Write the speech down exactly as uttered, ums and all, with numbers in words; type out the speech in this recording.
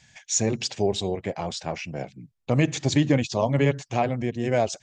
Selbstvorsorge austauschen werden. Damit das Video nicht zu lange wird, teilen wir jeweils